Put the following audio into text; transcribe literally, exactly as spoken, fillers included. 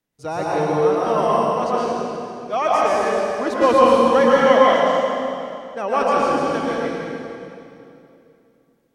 Zach, oh, God said we're supposed to break the doors. Now watch this.